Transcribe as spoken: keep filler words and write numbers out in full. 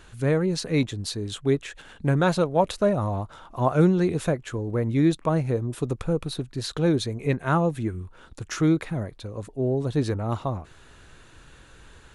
various agencies which, no matter what they are, are only effectual when used by him for the purpose of disclosing, in our view, the true character of all that is in our heart.